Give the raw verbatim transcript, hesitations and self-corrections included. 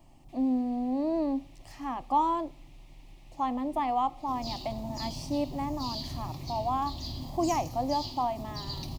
อืมค่ะก็พลอยมั่นใจว่าพลอยเนี่ยเป็นมืออาชีพแน่นอนค่ะเพราะว่าผู้ใหญ่ก็เลือกพลอยมา